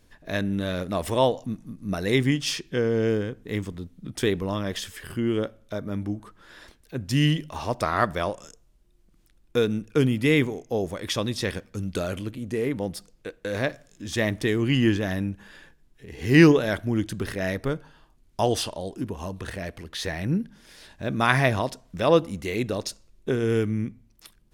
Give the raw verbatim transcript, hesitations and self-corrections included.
En uh, nou, vooral Malevich, uh, een van de twee belangrijkste figuren uit mijn boek, die had daar wel een, een idee over. Ik zal niet zeggen een duidelijk idee, want uh, uh, zijn theorieën zijn heel erg moeilijk te begrijpen, als ze al überhaupt begrijpelijk zijn. Uh, maar hij had wel het idee dat um,